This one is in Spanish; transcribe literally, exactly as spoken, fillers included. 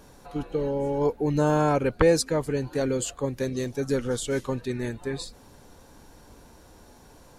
disputó una repesca frente a los contendientes del resto de continentes.